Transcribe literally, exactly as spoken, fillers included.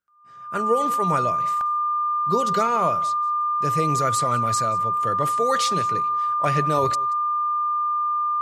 and run from my life. Good God, the things I've signed myself up for. But fortunately, I had no